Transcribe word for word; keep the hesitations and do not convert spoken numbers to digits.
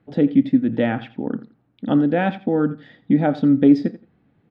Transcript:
take you to the dashboard. On the dashboard, you have some basic